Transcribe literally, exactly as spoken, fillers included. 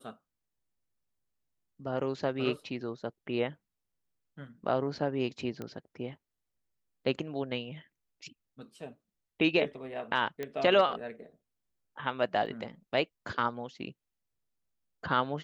हाँ। भरोसा भी एक भरोसा। चीज हो सकती है। हम्म। भरोसा भी एक चीज हो सकती है, लेकिन वो नहीं है। अच्छा। ठीक है। फिर तो भाई आप हाँ। फिर तो आप चलो, बताओ यार क्या है। हम बता देते हम्म। हैं भाई, खामोशी। खामोश